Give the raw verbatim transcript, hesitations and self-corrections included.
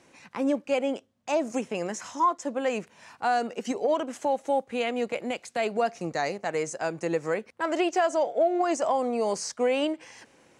and you're getting everything, and that's hard to believe. Um, if you order before four p m, you'll get next day working day, that is, um, delivery. Now, the details are always on your screen.